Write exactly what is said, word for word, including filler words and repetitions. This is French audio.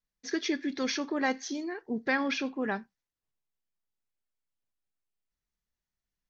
Est-ce que tu es plutôt chocolatine ou pain au chocolat?